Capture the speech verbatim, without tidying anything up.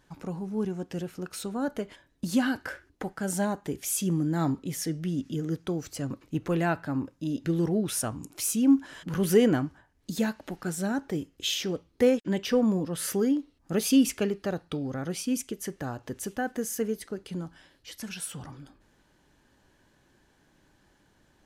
проговорювати, рефлексувати, як показати всім нам, і собі, і литовцям, і полякам, і білорусам, всім грузинам, як показати, що те, на чому росли російська література, російські цитати, цитати з совєтського кіно, що це вже соромно.